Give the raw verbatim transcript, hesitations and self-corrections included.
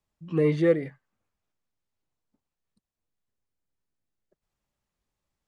نيجيريا.